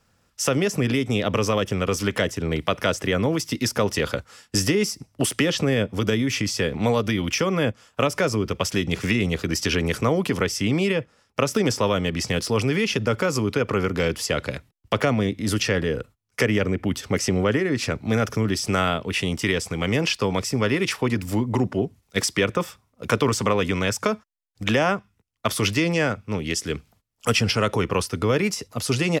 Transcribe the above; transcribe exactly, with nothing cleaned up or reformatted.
Совместный летний образовательно-развлекательный подкаст РИА Новости из Скалтеха. Здесь успешные, выдающиеся молодые ученые рассказывают о последних веяниях и достижениях науки в России и мире, простыми словами объясняют сложные вещи, доказывают и опровергают всякое. Пока мы изучали карьерный путь Максима Валерьевича, мы наткнулись на очень интересный момент, что Максим Валерьевич входит в группу экспертов, которую собрала ЮНЕСКО для обсуждения, ну, если очень широко и просто говорить, обсуждения